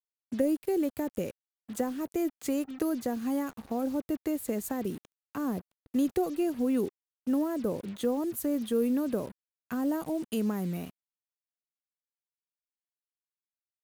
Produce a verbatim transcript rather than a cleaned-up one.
ᱫᱟᱹᱭᱠᱟᱹ ᱞᱮᱠᱟᱛᱮ, ᱡᱟᱦᱟᱸᱛᱮ ᱪᱮᱠ ᱫᱚ ᱡᱟᱦᱟᱸᱭᱟᱜ ᱦᱚᱲ ᱦᱚᱛᱮᱛᱮ ᱥᱮᱥᱟᱨᱤ, ᱟᱨ ᱱᱤᱛᱚᱜ ᱜᱮ ᱦᱩᱭᱩᱜ ᱱᱚᱣᱟ ᱫᱚ ᱡᱚᱱ ᱥᱮ ᱡᱚᱭᱱᱚ ᱫᱚ ᱟᱞᱟᱚᱢ ᱮᱢᱟᱭ ᱢᱮ ᱾